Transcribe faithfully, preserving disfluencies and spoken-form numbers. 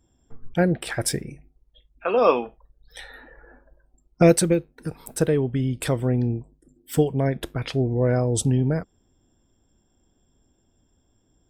And Catty. Hello. Uh, to today we'll be covering Fortnite Battle Royale's new map.